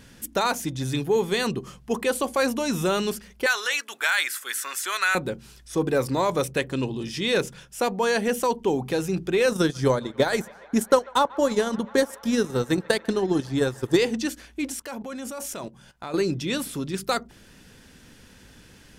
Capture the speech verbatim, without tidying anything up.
Está se desenvolvendo porque só faz dois anos que a Lei do Gás foi sancionada. Sobre as novas tecnologias, Saboia ressaltou que as empresas de óleo e gás estão apoiando pesquisas em tecnologias verdes e descarbonização. Além disso, destacou